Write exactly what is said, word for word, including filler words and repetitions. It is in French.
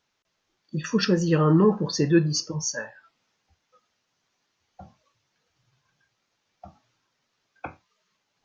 Il faut choisir un nom pour ces deux dispensaires.